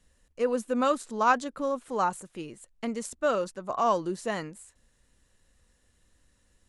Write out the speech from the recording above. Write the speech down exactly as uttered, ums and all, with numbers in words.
It was the most logical of philosophies, and disposed of all loose ends.